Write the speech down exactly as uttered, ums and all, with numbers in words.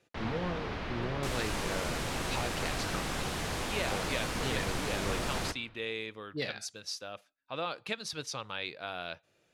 More, more like uh, podcast content. Yeah, or, yeah, yeah, yeah, yeah. Like Helm Steve Dave or yeah. Kevin Smith stuff. Although Kevin Smith's on my uh,